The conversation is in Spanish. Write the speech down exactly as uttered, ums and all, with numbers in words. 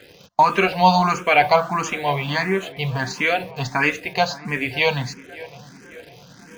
Otros módulos para cálculos inmobiliarios, inversión, estadísticas, mediciones.